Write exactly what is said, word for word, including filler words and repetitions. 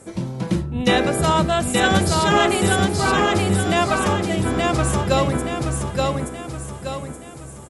Never saw the sun shining so bright. Never saw things, never saw going, never saw going, never saw going.